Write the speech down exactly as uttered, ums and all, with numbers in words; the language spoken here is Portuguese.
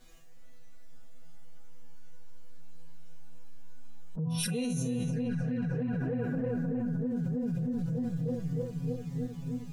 Freezer.